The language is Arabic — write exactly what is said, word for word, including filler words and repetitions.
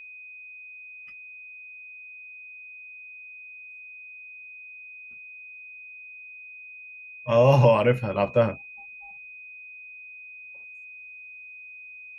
اه عارفها، لعبتها.